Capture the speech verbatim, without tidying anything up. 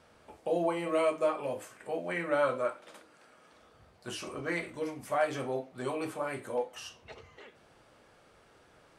all the way around that loft, all the way around that. The sort of eight goes and flies them up, they only fly cocks.